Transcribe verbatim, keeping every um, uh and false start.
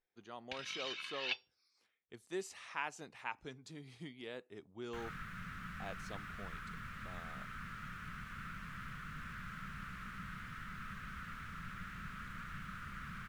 The John Morris Show. So if this hasn't happened to you yet, it will at some point. Uh,